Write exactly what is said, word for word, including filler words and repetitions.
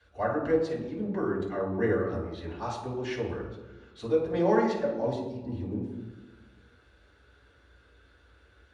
Quadrupeds and even birds are rare on these inhospitable shores, so that the Maoris have always eaten human